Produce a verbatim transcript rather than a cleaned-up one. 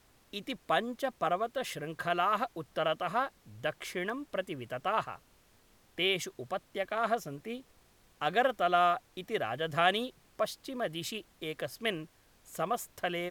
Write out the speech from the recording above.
इति पञ्च पर्वतशृङ्खलाः उत्तरतः दक्षिणं प्रति वितताः, तेषु उपत्यकाः सन्ति, अगरतला इति राजधानी पश्चिमदिशि एकस्मिन् समस्थले